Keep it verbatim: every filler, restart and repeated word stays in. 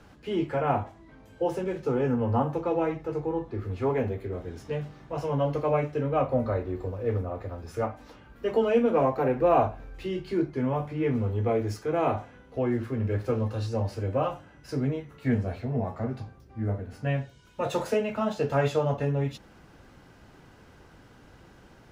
P から放線ベクトル N の何とか倍いったところっていうふうに表現できるわけですね。まあ、その何とか倍っていうのが今回でいうこの M なわけなんですが、でこの M が分かれば ピーキュー っていうのは ピーエム のにばいですから、こういうふうにベクトルの足し算をすればすぐに Q の座標も分かるというわけですね。まあ、直線に関して対称な点の位置